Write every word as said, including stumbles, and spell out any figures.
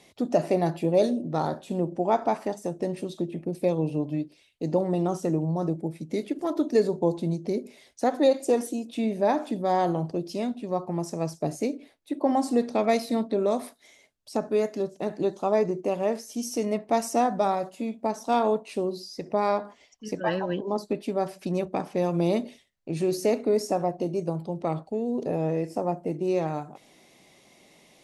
tout à fait naturel, bah, tu ne pourras pas faire certaines choses que tu peux faire aujourd'hui. Et donc, maintenant, c'est le moment de profiter. Tu prends toutes les opportunités. Ça peut être celle-ci, tu y vas, tu vas à l'entretien, tu vois comment ça va se passer. Tu commences le travail si on te l'offre. Ça peut être le, le travail de tes rêves. Si ce n'est pas ça, bah, tu passeras à autre chose. C'est pas, c'est pas vrai, oui. forcément ce que tu vas finir par faire, mais je sais que ça va t'aider dans ton parcours, euh, ça va t'aider à...